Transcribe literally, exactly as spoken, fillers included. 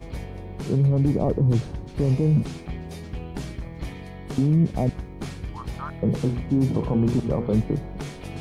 when handed out his sentence, being at and excused for committing the offences.